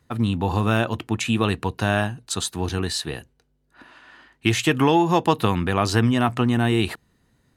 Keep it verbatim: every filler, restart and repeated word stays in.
a v ní bohové odpočívali poté, co stvořili svět. Ještě dlouho potom byla země naplněna jejich